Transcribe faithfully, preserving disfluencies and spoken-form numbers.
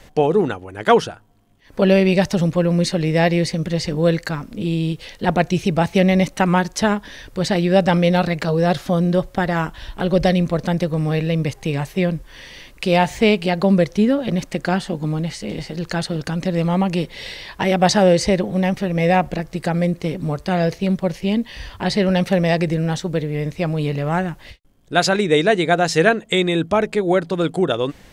por una buena causa. El pueblo de Bigasto es un pueblo muy solidario y siempre se vuelca, y la participación en esta marcha pues ayuda también a recaudar fondos para algo tan importante como es la investigación, que hace que ha convertido, en este caso, como en ese es el caso del cáncer de mama, que haya pasado de ser una enfermedad prácticamente mortal al cien por cien a ser una enfermedad que tiene una supervivencia muy elevada. La salida y la llegada serán en el Parque Huerto del Cura, donde